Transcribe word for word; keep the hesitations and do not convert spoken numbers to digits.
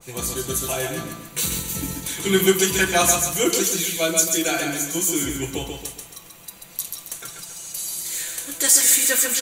was wir betreiben. Und in Wirklichkeit gab es wirklich die Schwanzfeder eines Dusseligers. Das sind viele